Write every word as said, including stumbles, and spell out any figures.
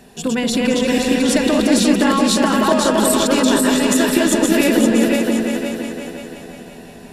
domésticas e do setor digital está fora do sistema. Desafios do governo.